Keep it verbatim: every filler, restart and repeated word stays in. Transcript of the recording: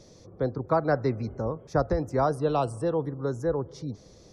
Pentru carnea de vită, și atenție, azi e la zero virgulă zero cinci.